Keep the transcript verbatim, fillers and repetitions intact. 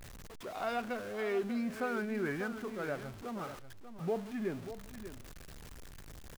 Alaka, e, bir insan örneği vereceğim, çok alakasız ama Bob Dylan.